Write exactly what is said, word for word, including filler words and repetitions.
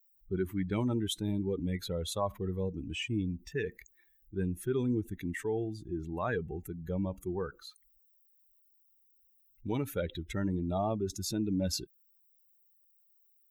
But if we don't understand what makes our software development machine tick, then fiddling with the controls is liable to gum up the works. One effect of turning a knob is to send a message.